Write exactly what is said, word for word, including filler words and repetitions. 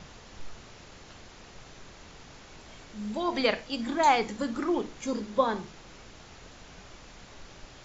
Воблер играет в игру чурбан.